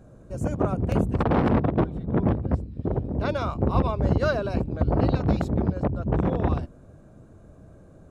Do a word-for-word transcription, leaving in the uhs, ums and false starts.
ja sõbrad teistest golfiklubidest. Täna avame Jõelehtmel neljateistkümnendat hooaega.